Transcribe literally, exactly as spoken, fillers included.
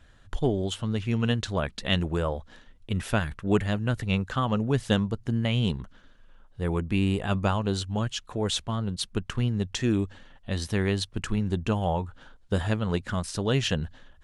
pulls from the human intellect and will, in fact, would have nothing in common with them but the name. There would be about as much correspondence between the two as there is between the dog, the heavenly constellation,